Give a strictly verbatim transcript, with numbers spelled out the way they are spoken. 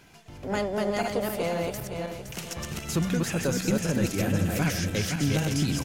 Mein, mein Netto Felix. Zum Glück hat das Internet ja einen waschechten Latino.